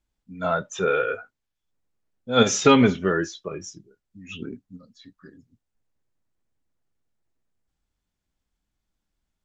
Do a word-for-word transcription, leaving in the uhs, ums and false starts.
not uh no, some is very spicy, but usually not too crazy.